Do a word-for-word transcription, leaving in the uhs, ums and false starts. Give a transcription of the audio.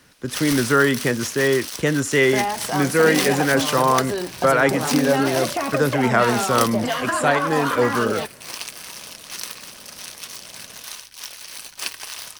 between Missouri, Kansas State. Kansas State, yes, Missouri isn't as strong, but I could see them, you know, potentially having some excitement over